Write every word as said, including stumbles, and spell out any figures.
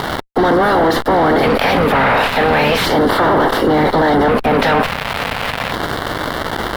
Monroe was born in Edinburgh and raised in Falmouth near Langham in Dumfries.